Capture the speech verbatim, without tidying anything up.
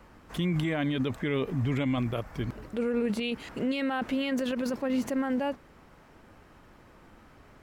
Kingi, a nie dopiero duże mandaty. Dużo ludzi nie ma pieniędzy, żeby zapłacić te mandaty.